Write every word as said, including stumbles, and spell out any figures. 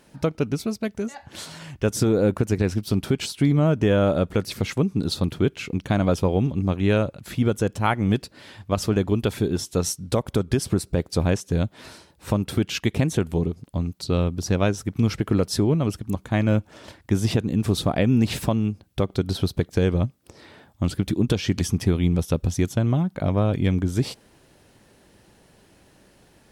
Doktor Disrespect ist. Ja. Dazu äh, kurz erklärt, es gibt so einen Twitch-Streamer, der äh, plötzlich verschwunden ist von Twitch und keiner weiß warum und Maria fiebert seit Tagen mit, was wohl der Grund dafür ist, dass Doktor Disrespect, so heißt der, von Twitch gecancelt wurde. Und äh, bisher weiß es, es gibt nur Spekulationen, aber es gibt noch keine gesicherten Infos, vor allem nicht von Doktor Disrespect selber. Und es gibt die unterschiedlichsten Theorien, was da passiert sein mag, aber ihrem Gesicht